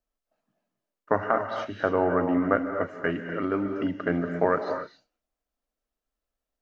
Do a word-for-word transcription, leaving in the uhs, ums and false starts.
Perhaps she had already met her fate a little deeper in the forest.